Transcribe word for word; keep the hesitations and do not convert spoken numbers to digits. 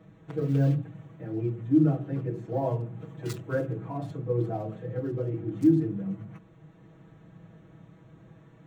of them, and we do not think it's wrong to spread the cost of those out to everybody who's using them.